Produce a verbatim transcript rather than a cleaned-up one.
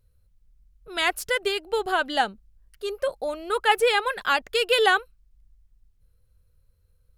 ম্যাচটা দেখবো ভাবলাম, কিন্তু অন্য কাজে এমন আটকে গেলাম!